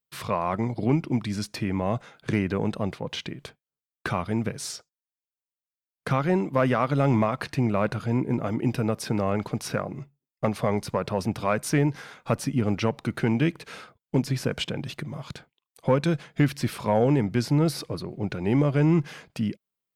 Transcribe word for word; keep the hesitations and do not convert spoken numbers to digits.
Fragen rund um dieses Thema Rede und Antwort steht. Karin Wess. Karin war jahrelang Marketingleiterin in einem internationalen Konzern. Anfang zweitausenddreizehn hat sie ihren Job gekündigt und sich selbstständig gemacht. Heute hilft sie Frauen im Business, also Unternehmerinnen, die